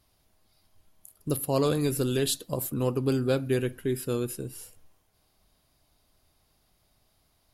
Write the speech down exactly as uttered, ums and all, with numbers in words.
The following is a list of notable web directory services.